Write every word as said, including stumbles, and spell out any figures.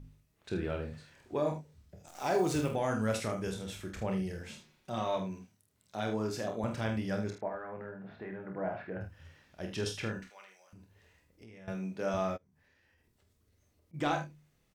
to the audience? Well, I was in the bar and restaurant business for twenty years. Um, I was at one time the youngest bar owner in the state of Nebraska. I just turned twenty-one and uh, got